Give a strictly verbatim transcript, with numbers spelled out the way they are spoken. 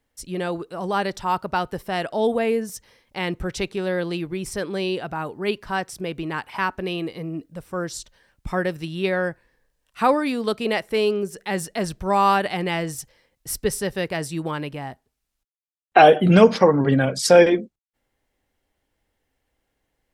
You know, a lot of talk about the Fed always, and particularly recently about rate cuts maybe not happening in the first part of the year. How are you looking at things as, as broad and as specific as you want to get? Uh, no problem, Rena. So